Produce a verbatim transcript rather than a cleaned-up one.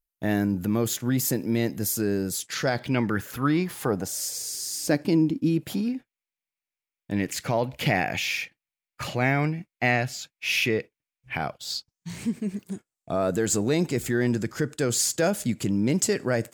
And the most recent mint, this is track number three for the second E P. And it's called Cash. Clown Ass Shit House. uh, there's a link. If you're into the crypto stuff, you can mint it right